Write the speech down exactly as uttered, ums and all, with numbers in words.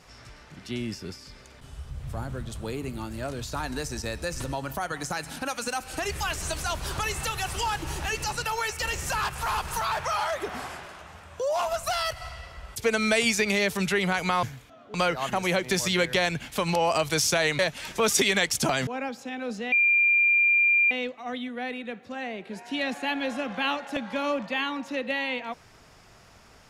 Jesus. Freiburg just waiting on the other side, and this is it. This is the moment Freiburg decides enough is enough, and he flashes himself, but he still gets one, and he doesn't know where he's getting shot from. Freiburg! What was that? It's been amazing here from DreamHack Malmo, and we hope to see you again for more of the same. We'll see you next time. What up, San Jose? Are you ready to play? Because T S M is about to go down today.